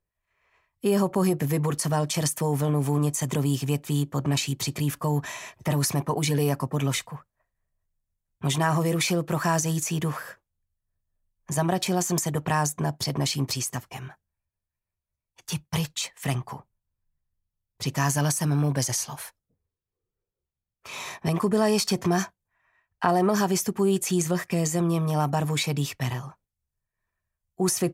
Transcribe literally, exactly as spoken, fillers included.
Jeho pohyb vyburcoval čerstvou vlnu vůně cedrových větví pod naší přikrývkou, kterou jsme použili jako podložku. Možná ho vyrušil procházející duch. Zamračila jsem se do prázdna před naším přístavkem. Jdi pryč, Franku. Přikázala jsem mu beze slov. Venku byla ještě tma, ale mlha vystupující z vlhké země měla barvu šedých perel. Úsvit